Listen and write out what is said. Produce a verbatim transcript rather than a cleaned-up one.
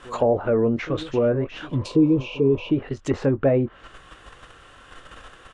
call her untrustworthy until you're sure she has disobeyed.